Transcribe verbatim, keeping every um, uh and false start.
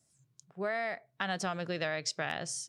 we're anatomically they're expressed.